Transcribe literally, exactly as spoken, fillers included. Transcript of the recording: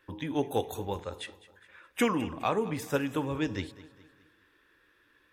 ও কক্ষপথ আছে। চলুন আরো বিস্তারিতভাবে দেখি।